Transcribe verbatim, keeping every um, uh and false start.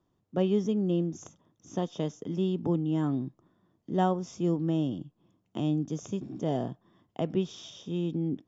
by using names such as Lee Boon Yang, Lau Siew Mei, and Jacintha Abisheganaden,